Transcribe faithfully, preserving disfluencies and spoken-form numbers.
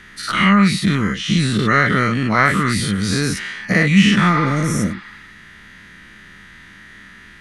Carly Stewart, she's the director of library services at U Chicago.